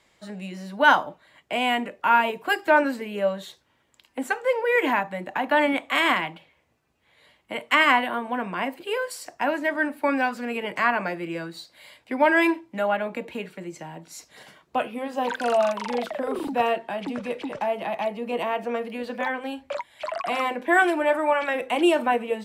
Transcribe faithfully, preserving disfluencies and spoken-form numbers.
views as well. And I clicked on those videos, and something weird happened. I got an ad. An ad on one of my videos? I was never informed that I was going to get an ad on my videos. If you're wondering, no, I don't get paid for these ads. But here's like, uh, here's proof that I do get, I, I, I do get ads on my videos apparently. And apparently whenever one of my, any of my videos